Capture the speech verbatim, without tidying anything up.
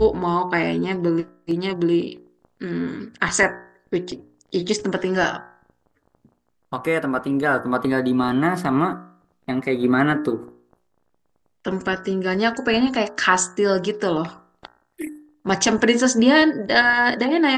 mau kayaknya belinya beli hmm, aset, which, which is tempat tinggal. Oke, tempat tinggal. Tempat tinggal di mana sama yang kayak gimana tuh? Tempat tinggalnya aku pengennya kayak kastil gitu loh. Macam Princess Diana, Diana